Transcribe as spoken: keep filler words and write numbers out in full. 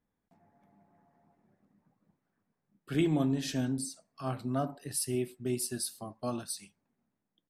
Premonitions are not a safe basis for policy.